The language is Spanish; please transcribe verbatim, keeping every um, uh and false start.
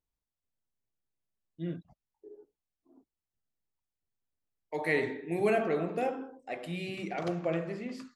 Mm, Ok, muy buena pregunta. Aquí hago un paréntesis.